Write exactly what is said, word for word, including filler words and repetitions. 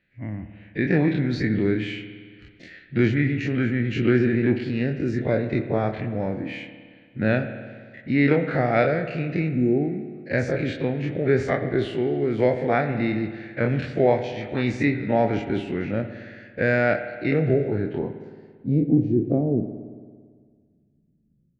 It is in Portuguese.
Hum. Ele tem oito mil seguidores. dois mil e vinte e um, dois mil e vinte e dois ele vendeu quinhentos e quarenta e quatro imóveis, né? E ele é um cara que entendeu essa questão de conversar com pessoas, o offline dele é muito forte, de conhecer novas pessoas, né? É, ele é um bom corretor. E o digital